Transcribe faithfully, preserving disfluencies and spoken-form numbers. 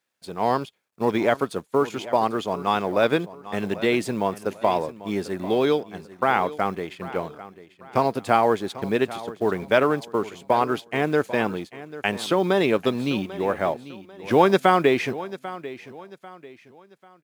in arms, nor the efforts of first responders on nine eleven and in the days and months that followed. He is a loyal and proud foundation donor. Tunnel to Towers is committed to supporting veterans, first responders, and their families, and so many of them need your help. Join the foundation.